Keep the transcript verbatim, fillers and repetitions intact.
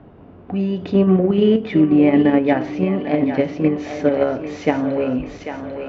Wee Kim Wee, Juliana Yasin, and Jasmine Se Xiang Wei.